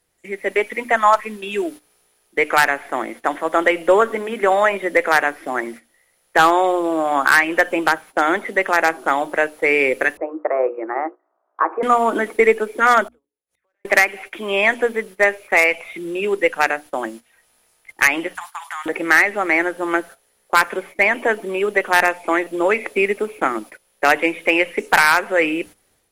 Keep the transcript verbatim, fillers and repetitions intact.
receber trinta e nove mil declarações. Estão faltando aí doze milhões de declarações. Então, ainda tem bastante declaração para ser, para ser entregue, né? Aqui no, no Espírito Santo, entregues quinhentas e dezessete mil declarações. Ainda estão faltando aqui mais ou menos umas quatrocentas mil declarações no Espírito Santo. Então, a gente tem esse prazo aí